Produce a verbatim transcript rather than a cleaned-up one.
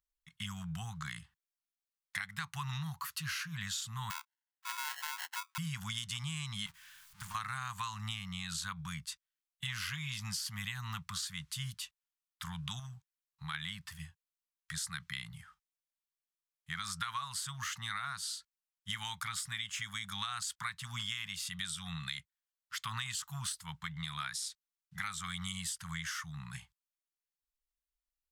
и убогой, когда б он мог в тиши лесной и в уединении двора волнение забыть и жизнь смиренно посвятить труду, молитве, песнопению. И раздавался уж не раз его красноречивый глаз противу ереси безумной, что на искусство поднялась грозой неистовой и шумной.